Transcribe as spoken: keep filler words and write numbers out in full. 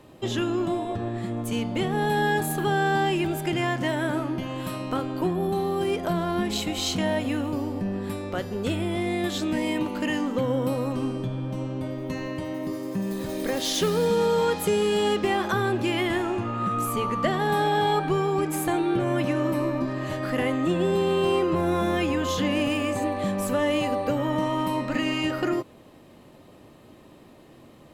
Вижу тебя своим взглядом, покой ощущаю под нежным крылом. Прошу тебя, ангел, всегда будь со мною, храни мою жизнь в своих